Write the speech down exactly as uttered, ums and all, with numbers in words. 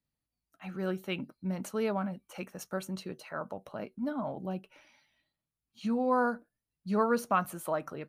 I really think mentally I want to take this person to a terrible place. No, like your your response is likely a